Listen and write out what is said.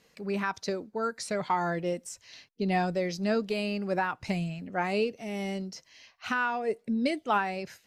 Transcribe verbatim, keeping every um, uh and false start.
We have to work so hard. It's, you know, there's no gain without pain, right? And how it, midlife